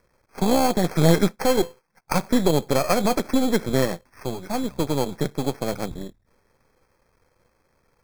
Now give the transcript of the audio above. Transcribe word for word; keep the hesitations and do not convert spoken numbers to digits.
そうですね。一回暑いと思ったら、あれまた急にですね。そうです。サミットとのジェットコースターな感じ。